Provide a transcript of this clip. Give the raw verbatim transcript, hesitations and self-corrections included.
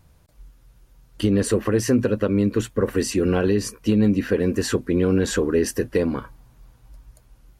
Quienes ofrecen tratamientos profesionales tienen diferentes opiniones sobre este tema.